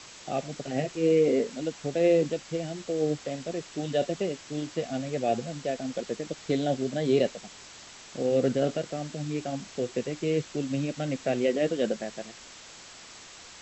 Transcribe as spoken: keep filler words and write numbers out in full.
आपको पता है कि मतलब छोटे जब थे हम तो उस टाइम पर स्कूल जाते थे, स्कूल से आने के बाद में हम क्या काम करते थे, बस खेलना कूदना यही रहता था। और ज़्यादातर काम तो हम ये काम सोचते थे कि स्कूल में ही अपना निपटा लिया जाए तो ज़्यादा बेहतर है।